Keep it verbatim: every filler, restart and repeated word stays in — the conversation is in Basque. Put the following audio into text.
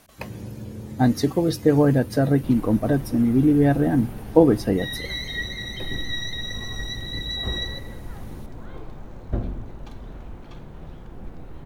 Antzeko beste egoera txarrekin konparatzen ibili beharrean, hobe saiatzea.